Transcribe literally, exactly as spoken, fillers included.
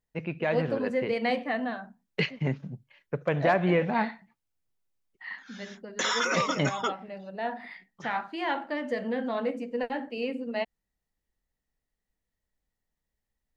देखिए क्या वो तो जरूरत मुझे थी। देना ही था ना। तो पंजाबी है ना। बिल्कुल बिल्कुल सही जवाब आपने बोला। काफी आपका जनरल नॉलेज इतना तेज, मैं